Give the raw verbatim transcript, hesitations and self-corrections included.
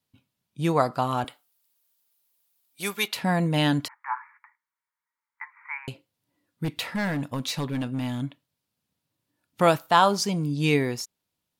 You are God. You return man to dust, and say, Return, O children of man. For a thousand years